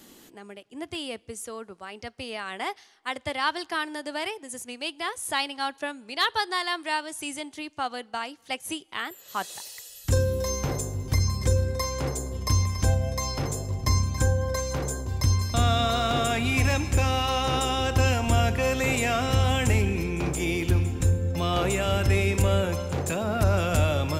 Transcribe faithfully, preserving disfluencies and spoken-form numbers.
നമ്മുടെ ഇന്നത്തെ ഈ എപ്പിസോഡ് വൈൻഡ് അപ്പ് ചെയ്യാണ്. അടുത്ത രാവിൽ കാണുന്നത് വരെ this is me മേഘ്ന signing out from Minar പതിനാലാം രാവ് season three powered by flexi and hot pack. ആയിരം കാതമകലെയാണെങ്കിലും മായാതെ മക്കാമ